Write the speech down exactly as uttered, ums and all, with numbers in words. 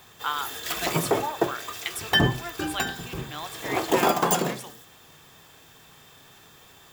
Um, but it's Fort Worth, and so Fort Worth is like a huge military town. There's a